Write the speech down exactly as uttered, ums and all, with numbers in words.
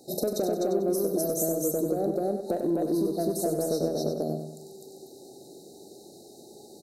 تا جوان بیست و پنج ساله بودم و این یکی هم سال‌ها شدم.